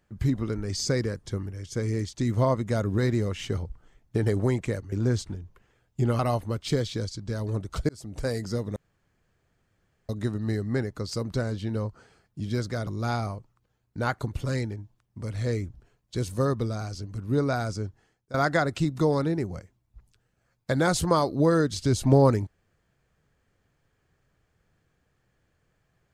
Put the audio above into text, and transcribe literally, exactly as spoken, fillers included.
people, and they say that to me. They say, hey, Steve Harvey got a radio show. Then they wink at me listening. You know, I got off my chest yesterday. I wanted to clear some things up, and I'll give me a minute, because sometimes, you know, you just got to loud, not complaining, but, hey, just verbalizing, but realizing that I got to keep going anyway. And that's my words this morning.